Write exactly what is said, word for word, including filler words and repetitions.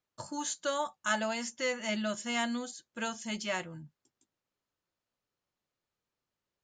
justo al oeste del Oceanus Procellarum.